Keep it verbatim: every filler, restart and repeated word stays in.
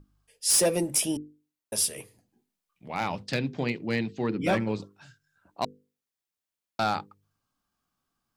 seventeen essay. Wow, ten-point win for the yep. Bengals. Uh,